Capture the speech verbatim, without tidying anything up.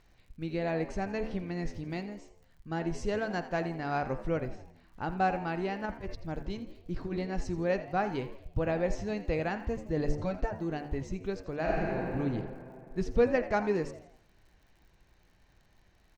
Miguel Alexander Jiménez Jiménez, Maricielo Natali Navarro Flores, Ámbar Mariana Pech Martín y Juliana Ciburet Valle, por haber sido integrantes de la escolta durante el ciclo escolar que concluye. Después del cambio de